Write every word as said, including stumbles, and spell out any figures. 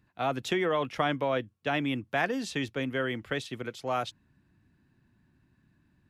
Uh, the two-year-old trained by Damien Batters, who's been very impressive at its last